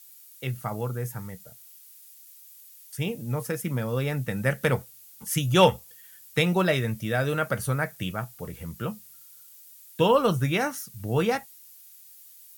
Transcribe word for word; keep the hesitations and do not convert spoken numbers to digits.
en favor de esa meta. ¿Sí? No sé si me doy a entender, pero si yo tengo la identidad de una persona activa, por ejemplo, todos los días voy a